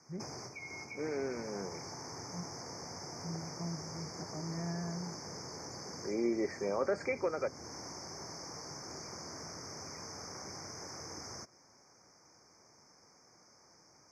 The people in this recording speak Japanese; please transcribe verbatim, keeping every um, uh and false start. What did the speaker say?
うん。こんな感じでしたかね。いいですね。私結構なんか。